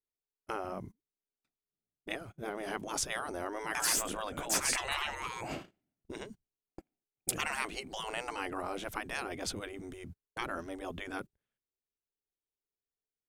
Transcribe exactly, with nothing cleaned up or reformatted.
Um, yeah, I mean, I have less air in there. I mean, my garage was really cool. I don't have, mm-hmm. I don't have heat blown into my garage. If I did, I guess it would even be better. Maybe I'll do that